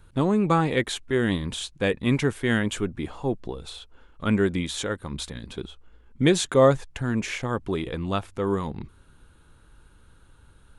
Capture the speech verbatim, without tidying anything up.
Knowing by experience that interference would be hopeless under these circumstances, Miss Garth turned sharply and left the room.